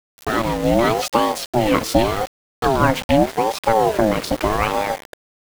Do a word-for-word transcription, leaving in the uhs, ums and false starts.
While in the United States, we have zero, a large influx coming from Mexico right now.